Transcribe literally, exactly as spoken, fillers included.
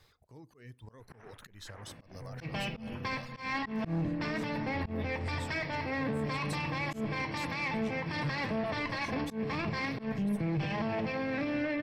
Koľko je tu rokov, odkedy sa rozpadla Varšavská zmluva?